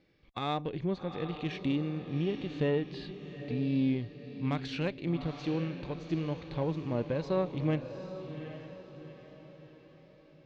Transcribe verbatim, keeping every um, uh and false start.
Aber ich muss ganz ehrlich gestehen, mir gefällt die Max Schreck-Imitation trotzdem noch tausendmal besser. Ich meine,